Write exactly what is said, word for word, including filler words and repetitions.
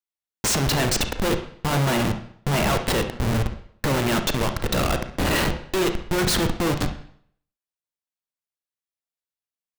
sometimes to put on my, my outfit when going out to walk the dog. It works with both